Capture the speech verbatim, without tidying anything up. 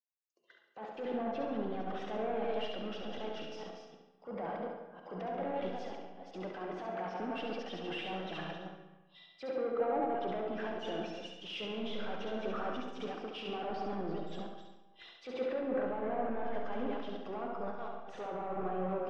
Под впечатлением я повторяю, что нужно торопиться. Куда? А куда торопиться? До конца проснувшись, размышлял я. Теплую кровать покидать не хотелось, еще меньше хотелось выходить в трескучий мороз на улицу. Тетя Тоня провожала нас до калитки и плакала, целовала мои руки